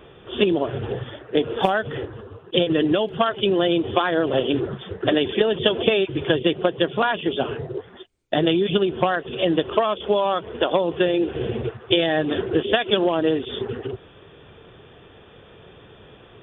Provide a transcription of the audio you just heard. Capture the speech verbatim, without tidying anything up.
Seymour. They park in the no parking lane, fire lane, and they feel it's okay because they put their flashers on. And they usually park in the crosswalk, the whole thing. And the second one is